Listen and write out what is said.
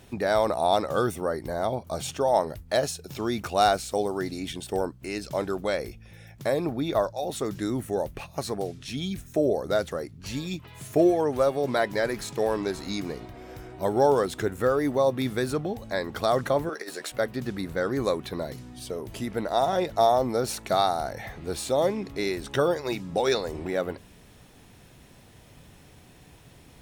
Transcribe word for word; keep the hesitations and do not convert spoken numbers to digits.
Down on Earth right now, a strong S three class solar radiation storm is underway, and we are also due for a possible G four, that's right, G four level magnetic storm this evening. Auroras could very well be visible, and cloud cover is expected to be very low tonight, so keep an eye on the sky. The sun is currently boiling. We have an